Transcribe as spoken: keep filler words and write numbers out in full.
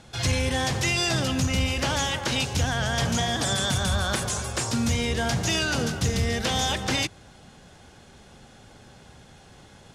तेरा दिल मेरा ठिकाना, मेरा दिल तेरा